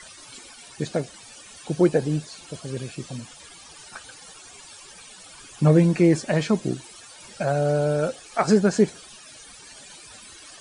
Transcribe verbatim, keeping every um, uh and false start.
Když tak kupujte víc, to se vyřeší tomu. Novinky z e-shopu. E, asi jste si